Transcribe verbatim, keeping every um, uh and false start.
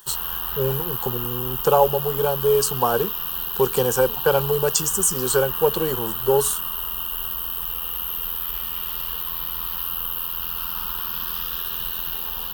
un, un, como un trauma muy grande de su madre, porque en esa época eran muy machistas y ellos eran cuatro hijos, dos